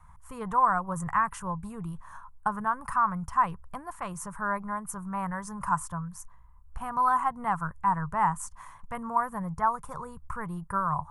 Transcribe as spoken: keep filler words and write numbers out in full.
Theodora was an actual beauty, of an uncommon type, in the face of her ignorance of manners and customs. Pamela had never, at her best, been more than a delicately pretty girl.